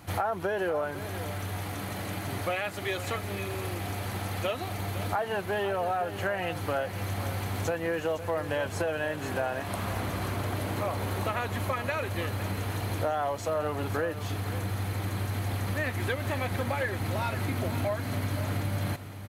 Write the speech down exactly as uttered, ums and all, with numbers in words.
I'm videoing. But it has to be a certain... Does it? I just video a lot of trains, but it's unusual for them to have seven engines on it. Oh, so how'd you find out it did? Uh, I saw it over the bridge. Man, because every time I come by here, there's a lot of people parked.